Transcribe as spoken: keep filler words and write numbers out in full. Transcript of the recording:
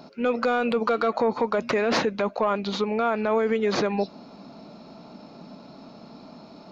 n ubwandu bw agakoko gatera sida kwanduza umwana we binyuze mu